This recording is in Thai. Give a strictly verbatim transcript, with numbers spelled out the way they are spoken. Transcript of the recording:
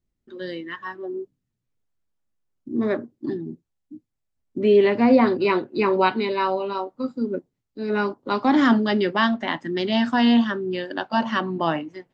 เลยนะคะมันมันแบบอืมดีแล้วก็อย่างอย่างอย่างวัดเนี่ยเราเราก็คือแบบเออเราเราก็ทำกันอยู่บ้างแต่อาจจะไม่ได้ค่อยได้ทำเยอะแล้วก็ทำบ่อย